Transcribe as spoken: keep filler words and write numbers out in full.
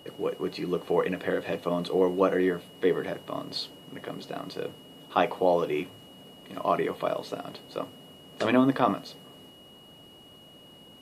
what what do you look for in a pair of headphones, or what are your favorite headphones when it comes down to high quality, you know, audiophile sound? So let me know in the comments.